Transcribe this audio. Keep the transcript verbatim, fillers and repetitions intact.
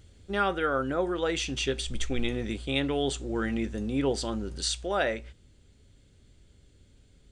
Now, there are no relationships between any of the handles or any of the needles on the display.